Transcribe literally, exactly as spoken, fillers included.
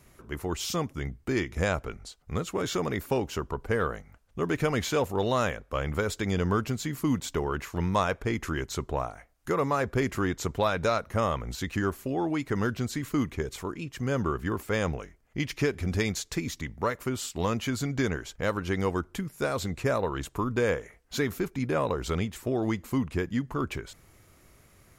before something big happens. And that's why so many folks are preparing. They're becoming self-reliant by investing in emergency food storage from My Patriot Supply. Go to my patriot supply dot com and secure four-week emergency food kits for each member of your family. Each kit contains tasty breakfasts, lunches, and dinners, averaging over two thousand calories per day. Save fifty dollars on each four-week food kit you purchase.